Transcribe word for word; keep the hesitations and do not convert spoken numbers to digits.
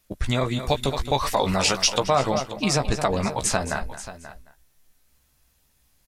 Kupniowi potok pochwał na rzecz towaru i zapytałem o cenę.